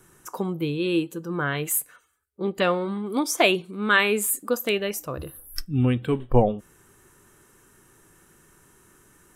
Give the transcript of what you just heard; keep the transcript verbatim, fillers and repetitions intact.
esconder e tudo mais. Então, não sei, mas gostei da história. Muito bom.